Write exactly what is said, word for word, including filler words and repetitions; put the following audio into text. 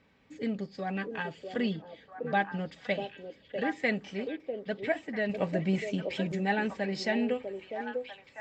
in Botswana are free but not fair. Recently, the president of the B C P, Dumelang Salishando,